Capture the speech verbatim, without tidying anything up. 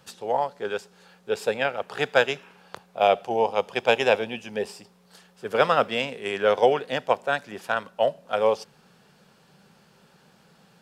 l'histoire que le, le Seigneur a préparée euh, pour préparer la venue du Messie. C'est vraiment bien et le rôle important que les femmes ont. Alors,